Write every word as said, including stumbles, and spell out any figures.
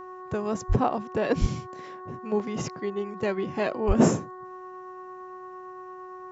the worst part of that movie screening that we had was